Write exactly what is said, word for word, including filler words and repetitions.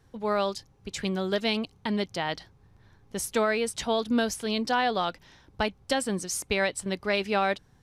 world between the living and the dead. The story is told mostly in dialogue by dozens of spirits in the graveyard